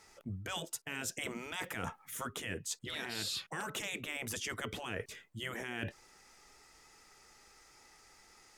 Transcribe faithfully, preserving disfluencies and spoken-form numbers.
built as a mecca for kids. You yes. had arcade games that you could play. You had